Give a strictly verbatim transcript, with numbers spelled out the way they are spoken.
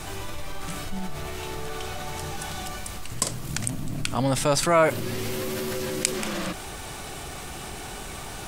I'm on the first row.